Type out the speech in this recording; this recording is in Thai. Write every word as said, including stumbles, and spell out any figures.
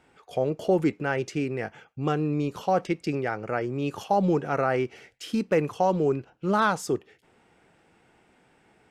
ของโควิด สิบเก้า เนี่ยมันมีข้อเท็จจริงอย่างไรมีข้อมูลอะไรที่เป็นข้อมูลล่าสุด